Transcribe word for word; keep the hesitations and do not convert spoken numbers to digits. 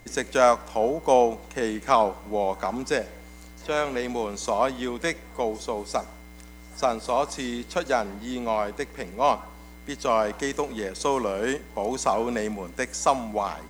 藉着禱告、祈求和感謝，將你們所要的告訴神。神所賜出人意外的平安，必在基督耶穌裏保守你們的心懷。